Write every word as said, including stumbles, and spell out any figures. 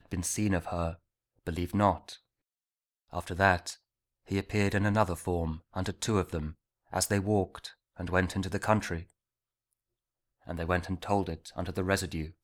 had been seen of her, believe not. After that, he appeared in another form unto two of them, as they walked and went into the country. And they went and told it unto the residue